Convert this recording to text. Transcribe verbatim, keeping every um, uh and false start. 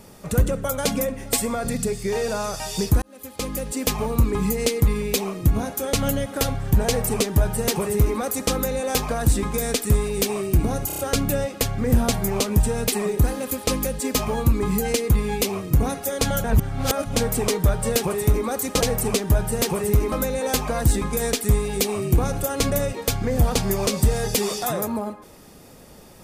Touch up again, see my tequila. Me call if you take a chip on me heady. What time man come, now they take me pathetic. But he might take me like cash get it. But Sunday, me have me one jetty. Call if you take a chip on me heady. What time man, now they take me pathetic. But he might take me pathetic. But he might me like cash get it. But one day, me have me one jetty. Mama.